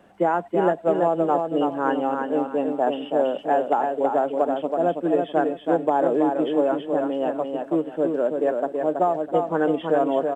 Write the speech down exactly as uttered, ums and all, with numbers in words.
gyász, illetve vannak néhányan önkéntes elzárkózásban, és a településen jobbára ők is olyan személyek, akik külföldről tértek haza, még ha nem is olyan ország.